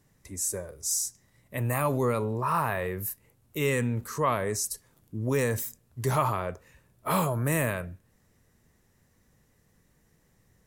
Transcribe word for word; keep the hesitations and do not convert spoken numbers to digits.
he says. And now we're alive in Christ with God. Oh, man.